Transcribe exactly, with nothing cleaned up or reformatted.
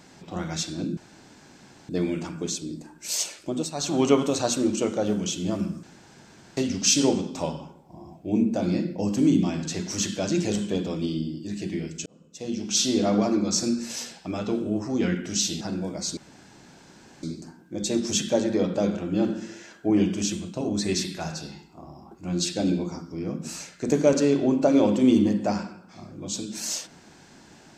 돌아가시는 내용을 담고 있습니다. 먼저 사십오 절부터 사십육 절까지 보시면 제육 시로부터 온 땅에 어둠이 임하여 제구 시까지 계속되더니 이렇게 되어 있죠. 제육 시라고 하는 것은 아마도 오후 열두 시 하는 것 같습니다. 제구 시까지 되었다 그러면 오후 열두 시부터 오후 세 시까지 어, 이런 시간인 것 같고요. 그때까지 온 땅에 어둠이 임했다. 어, 이것은